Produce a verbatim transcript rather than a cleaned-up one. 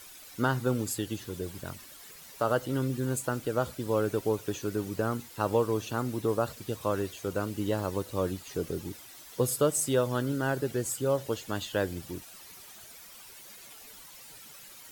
محو موسیقی شده بودم. فقط اینو میدونستم که وقتی وارد غرفه شده بودم هوا روشن بود و وقتی که خارج شدم دیگه هوا تاریک شده بود. استاد سیاهانی مرد بسیار خوشمشربی بود.